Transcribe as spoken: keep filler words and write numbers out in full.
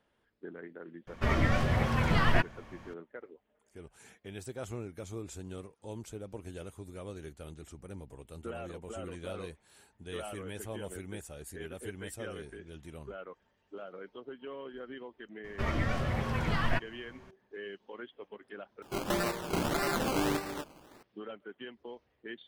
de la inhabilitación del ejercicio del cargo. Claro. En este caso, en el caso del señor Homs, era porque ya le juzgaba directamente el Supremo, por lo tanto claro, no había posibilidad claro, claro. de, de claro, firmeza o no firmeza, es decir, era firmeza de, del tirón. Claro, claro. Entonces yo ya digo que me que bien eh, por esto, porque las personas durante tiempo es